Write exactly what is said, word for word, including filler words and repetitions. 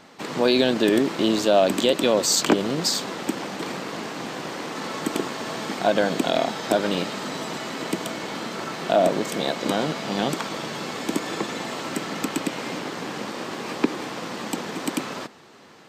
what you're going to do is uh, get your skins. I don't uh, have any uh, with me at the moment. Hang on.